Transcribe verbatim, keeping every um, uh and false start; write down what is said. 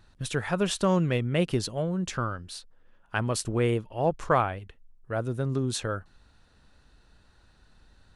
Mister Heatherstone may make his own terms. I must waive all pride rather than lose her.